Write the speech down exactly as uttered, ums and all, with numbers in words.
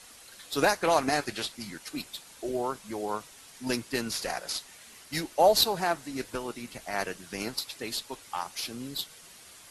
So that could automatically just be your tweet or your LinkedIn status. You also have the ability to add advanced Facebook options